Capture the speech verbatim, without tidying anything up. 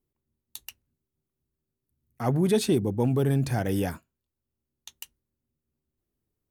Abuja ce babban birnin tarayya.